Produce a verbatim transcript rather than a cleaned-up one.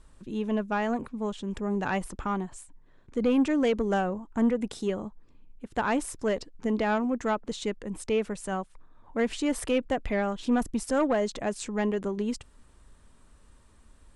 even a violent convulsion throwing the ice upon us. The danger lay below, under the keel. If the ice split, then down would drop the ship and stave herself, or if she escaped that peril, she must be so wedged as to render the least